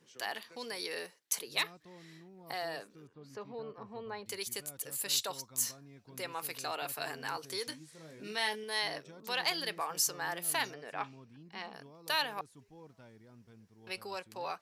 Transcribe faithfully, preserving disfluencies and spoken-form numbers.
Hon är ju tre, eh, så hon, hon har inte riktigt förstått det man förklarar för henne alltid. Men eh, våra äldre barn som är fem nu då, eh, där har vi går på